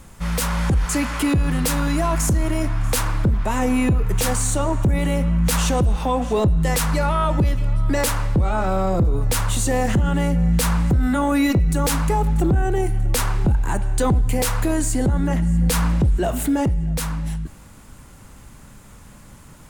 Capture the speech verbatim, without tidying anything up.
Take you to New York City, buy you a dress so pretty, show the whole world that you're with me. Whoa. She said, honey, I know you don't got the money, but I don't care cause you love me, love me.